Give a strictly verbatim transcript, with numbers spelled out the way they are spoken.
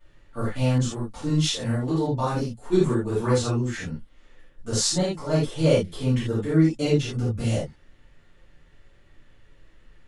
Her hands were clenched and her little body quivered with resolution. The snake-like head came to the very edge of the bed.